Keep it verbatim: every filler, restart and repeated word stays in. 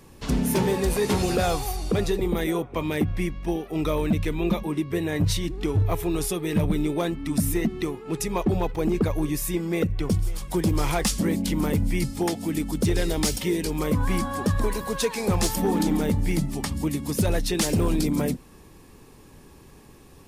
Semenezeli mulavu manje ni mayopa my people ungaonike munga ulibe na nchito afuno sobela when you want to settle mutima umapwanyika uyu si meto kuli ma heartbreak my people kuli kujela na magero my people kuli kuchecking amufoni my people kuli kusala chena lonely my